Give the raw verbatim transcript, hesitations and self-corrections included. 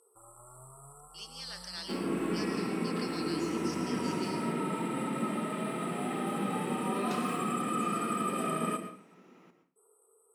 Línia lateral incompleta i acabada en mig de línia.